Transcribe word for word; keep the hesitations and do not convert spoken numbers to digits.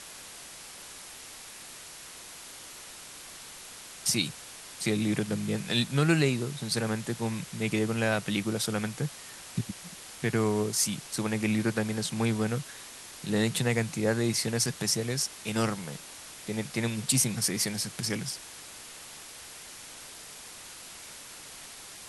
Sí, sí, el libro también. El- no lo he leído, sinceramente, con- me quedé con la película solamente. Pero sí, supone que el libro también es muy bueno. Le han hecho una cantidad de ediciones especiales enorme. Tiene, tiene muchísimas ediciones especiales.